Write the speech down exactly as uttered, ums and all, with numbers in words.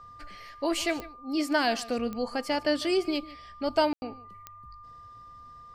В общем, не знаю, что Red Bull хотят от жизни, но там